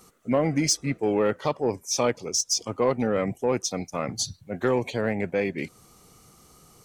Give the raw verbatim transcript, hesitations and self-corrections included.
Among these people were a couple of cyclists, a gardener employed sometimes, and a girl carrying a baby.